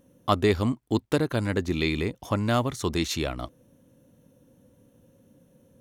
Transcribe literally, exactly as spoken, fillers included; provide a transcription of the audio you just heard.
അദ്ദേഹം ഉത്തര കന്നഡ ജില്ലയിലെ ഹൊന്നാവർ സ്വദേശിയാണ്.